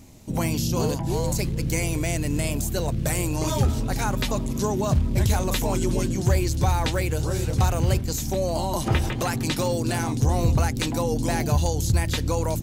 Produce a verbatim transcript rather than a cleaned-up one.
Wayne Shorter, take the game and the name, still a bang on you. Like how the fuck you grow up in California when you raised by a Raider, by the Lakers form, uh, black and gold. Now I'm grown, black and gold, bag a hole, snatch a gold off